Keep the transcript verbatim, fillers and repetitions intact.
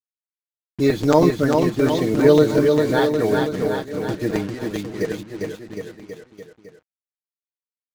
He is known he is for known introducing realism and naturalism into the